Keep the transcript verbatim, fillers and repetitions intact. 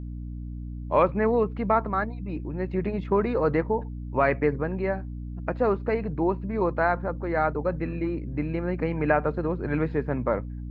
और उसने वो उसकी बात मानी भी, उसने चीटिंग छोड़ी और देखो वो आई पी एस बन गया। अच्छा, उसका एक दोस्त भी होता है, आप सबको याद होगा, दिल्ली दिल्ली में कहीं मिला था उसे दोस्त रेलवे स्टेशन पर।